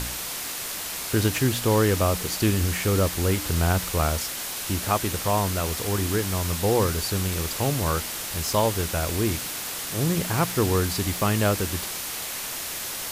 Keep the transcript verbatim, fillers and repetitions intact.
There's a true story about the student who showed up late to math class. He copied the problem that was already written on the board, assuming it was homework, and solved it that week. Only afterwards did he find out that the